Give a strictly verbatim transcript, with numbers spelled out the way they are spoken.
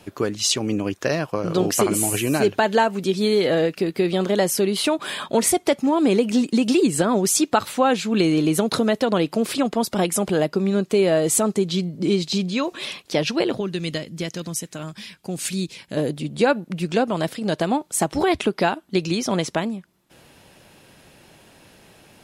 coalition minoritaire euh, au Parlement régional. Donc c'est pas de là, vous diriez, euh, que, que viendrait la solution. On le sait peut-être moins, mais l'Église hein, aussi parfois joue les, les entremetteurs dans les conflits. On pense par exemple à la communauté euh, Sant'Egidio qui a joué le rôle de médiateur dans certains conflits euh, du, diob, du globe, en Afrique notamment. Ça pourrait être le cas, l'Église en Espagne ?